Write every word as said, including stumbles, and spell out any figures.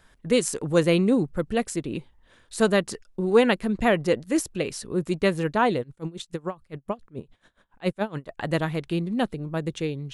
This was a new perplexity, so that when I compared this place with the desert island from which the rock had brought me, I found that I had gained nothing by the change.